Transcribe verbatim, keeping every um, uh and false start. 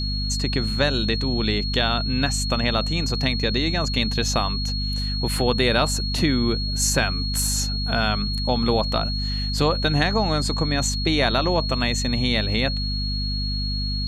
tycker väldigt olika nästan hela tiden, så tänkte jag det är ganska intressant att få deras two cents um, om låtar. Så den här gången så kommer jag spela låtarna i sin helhet.